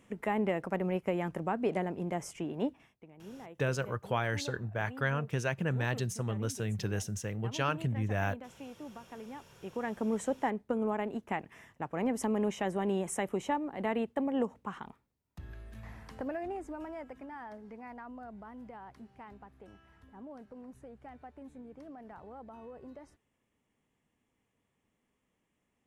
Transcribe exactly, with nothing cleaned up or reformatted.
ganda kepada mereka yang terbabit dalam industri ini dengan nilai doesn't require certain background, because I can imagine someone listening to this and saying, well, John can do that. Industri itu bakal lenyap kurang kemerosotan pengeluaran ikan. Laporannya bersama Nur Syazwani Saiful Syam dari Temerloh, Pahang. Temerloh ini sebenarnya terkenal dengan nama bandar ikan patin. Namun pengusaha ikan patin sendiri mendakwa bahawa industri